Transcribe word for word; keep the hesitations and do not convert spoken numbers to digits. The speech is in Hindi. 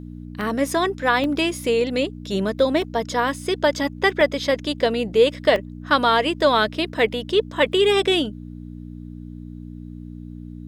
अमेज़न प्राइम डे सेल में कीमतों में पचास से पचहत्तर प्रतिशत की कमी देखकर हमारी तो आँखें फटी की फटी रह गईं।